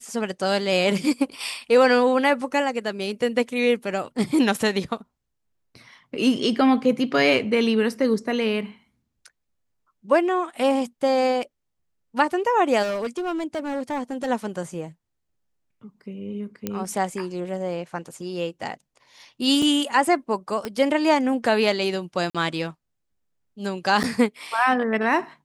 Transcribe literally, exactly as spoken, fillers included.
sobre todo leer. Y bueno, hubo una época en la que también intenté escribir, pero no se dio. ¿Y, y como qué tipo de, de libros te gusta leer? Bueno, este, bastante variado. Últimamente me gusta bastante la fantasía. Ok, ok. O sea, sí, libros de fantasía y tal. Y hace poco, yo en realidad nunca había leído un poemario. Nunca. Ah, ¿de verdad?